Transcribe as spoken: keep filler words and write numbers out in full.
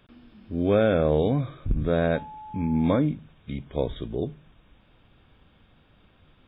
Well, that might be possible.